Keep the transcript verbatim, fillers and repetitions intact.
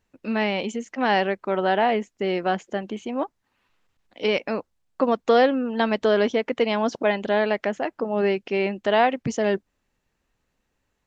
Me hiciste que me recordara este bastantísimo. eh, uh, Como toda el- la metodología que teníamos para entrar a la casa, como de que entrar y pisar el